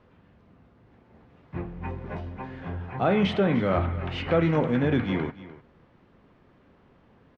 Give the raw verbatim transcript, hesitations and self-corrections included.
アインシュタインが光のエネルギーを